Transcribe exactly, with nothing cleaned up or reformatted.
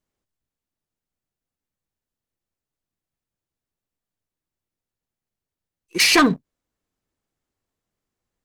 上